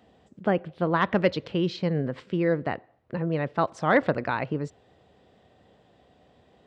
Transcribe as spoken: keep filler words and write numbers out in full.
like the lack of education, the fear of that. I mean, I felt sorry for the guy. He was